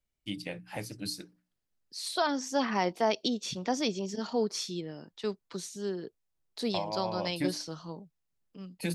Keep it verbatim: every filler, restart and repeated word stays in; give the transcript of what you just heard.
期间，还是不是？算是还在疫情，但是已经是后期了，就不是最严重的哦，那个就是时候。嗯。